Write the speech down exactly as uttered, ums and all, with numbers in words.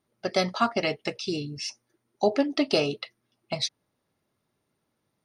but then pocketed the keys, opened the gate, and